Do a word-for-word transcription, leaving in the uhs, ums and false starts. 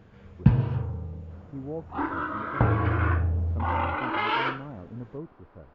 He walked with her on the boat, sometimes spent over a mile in a boat with her.